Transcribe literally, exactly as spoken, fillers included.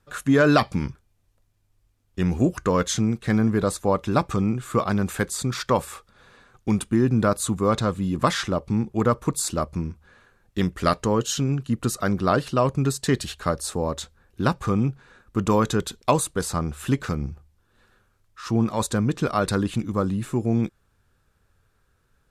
Querlappen. Im Hochdeutschen kennen wir das Wort Lappen für einen Fetzen Stoff und bilden dazu Wörter wie Waschlappen oder Putzlappen. Im Plattdeutschen gibt es ein gleichlautendes Tätigkeitswort. Lappen bedeutet ausbessern, flicken. Schon aus der mittelalterlichen Überlieferung